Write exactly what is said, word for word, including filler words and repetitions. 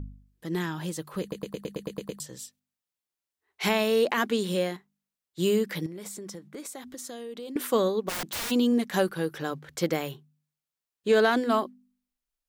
But now here's a quick answers. Hey, Abby here. You can listen to this episode in full by joining the Coco Club today. You'll unlock